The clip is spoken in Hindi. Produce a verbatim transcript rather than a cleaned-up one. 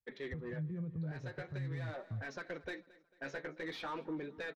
ठीक है भैया, तो ऐसा करते हैं भैया, ऐसा करते ऐसा करते कि शाम को मिलते हैं,